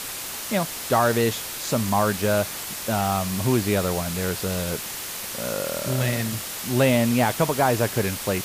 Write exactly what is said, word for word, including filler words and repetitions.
you know, Darvish, Samardzija, um, who was the other one? There's a... Uh, Lynn. Lynn, yeah, a couple guys I could inflate